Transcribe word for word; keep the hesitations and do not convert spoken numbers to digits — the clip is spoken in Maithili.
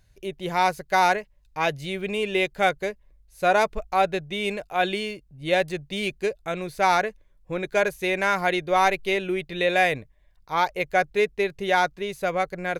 इतिहासकार आ जीवनी लेखक शरफ अद दीन अली यजदीक अनुसार हुनकर सेना हरिद्वारकेँ लूटि लेलनि आ एकत्रित तीर्थयात्री सभक नर्तकी देखबाक लेल ओतय पहुँचि गेल।